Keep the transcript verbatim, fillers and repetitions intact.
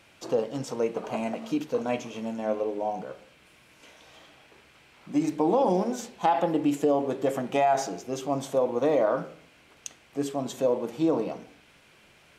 to insulate the pan. It keeps the nitrogen in there a little longer. These balloons happen to be filled with different gases. This one's filled with air. This one's filled with helium.